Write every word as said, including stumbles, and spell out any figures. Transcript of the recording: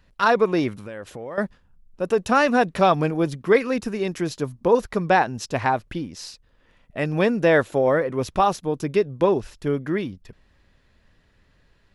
I believed, therefore, that the time had come when it was greatly to the interest of both combatants to have peace, and when, therefore, it was possible to get both to agree to